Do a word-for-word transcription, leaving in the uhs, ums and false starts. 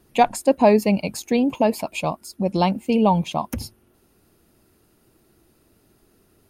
Juxtaposing extreme close-up shots with lengthy long shots.